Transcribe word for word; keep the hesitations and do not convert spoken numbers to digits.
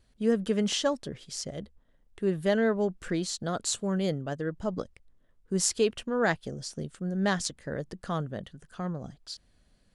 "You have given shelter," he said, "to a venerable priest not sworn in by the Republic, who escaped miraculously from the massacre at the convent of the Carmelites."